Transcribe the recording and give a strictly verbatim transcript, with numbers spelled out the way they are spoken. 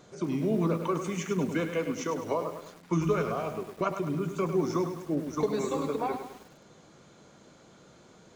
Um murro na coisa, finge que não vê, cai no chão, rola pros dois lados. Quatro minutos, travou o jogo. O jogo começou muito mal.